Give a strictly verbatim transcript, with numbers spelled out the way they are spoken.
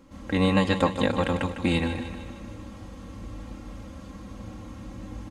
ปีนี้น่าจะตกเยอะกว่าทุกๆปีเลย